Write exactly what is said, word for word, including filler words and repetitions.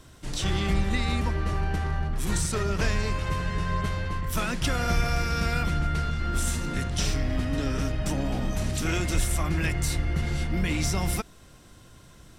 Qui est libre, vous serez vainqueur. Vous n'êtes qu'une bande de femmelettes, mais en